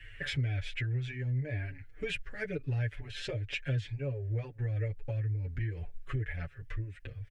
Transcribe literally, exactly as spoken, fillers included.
X-Master was a young man whose private life was such as no well-brought-up automobile could have approved of.